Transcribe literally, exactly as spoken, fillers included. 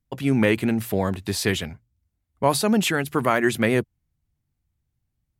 help you make an informed decision. While some insurance providers may